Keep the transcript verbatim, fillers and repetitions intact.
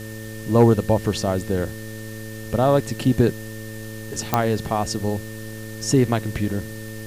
lower the buffer size there. But I like to keep it as high as possible, save my computer.